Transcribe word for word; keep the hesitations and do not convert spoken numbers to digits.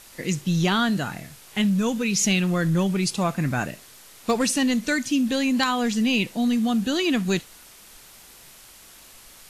is beyond dire. And nobody's saying a word. Nobody's talking about it. But we're sending thirteen billion dollars in aid, only one billion dollars of which